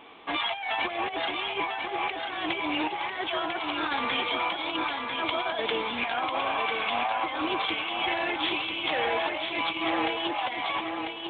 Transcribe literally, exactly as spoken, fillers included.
Tell me, cheater, cheater, what's your cheater mean?